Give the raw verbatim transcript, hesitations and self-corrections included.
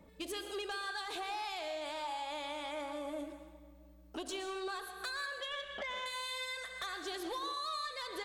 You took me by the hand, but you must